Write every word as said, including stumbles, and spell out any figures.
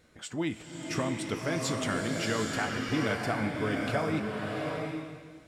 Next week, Trump's defense attorney, Joe Tacopina, telling Greg Kelly